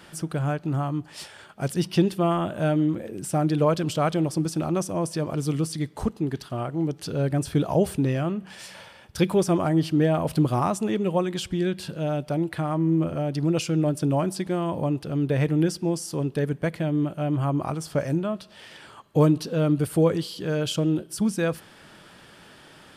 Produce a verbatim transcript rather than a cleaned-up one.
zugehalten haben. Als ich Kind war, ähm, sahen die Leute im Stadion noch so ein bisschen anders aus. Die haben alle so lustige Kutten getragen mit äh, ganz viel Aufnähern. Trikots haben eigentlich mehr auf dem Rasen eben eine Rolle gespielt. Äh, dann kamen äh, die wunderschönen neunzehnhundertneunziger und ähm, der Hedonismus und David Beckham ähm, haben alles verändert. Und ähm, bevor ich äh, schon zu sehr